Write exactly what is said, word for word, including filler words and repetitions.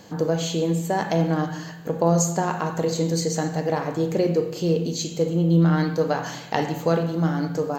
Padova Scienza è una proposta a trecentosessanta gradi e credo che i cittadini di Mantova e al di fuori di Mantova